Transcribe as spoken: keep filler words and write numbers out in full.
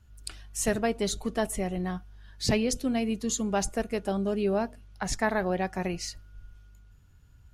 Zerbait ezkutatzearena, saihestu nahi dituzun bazterketa ondorioak azkarrago erakarriz.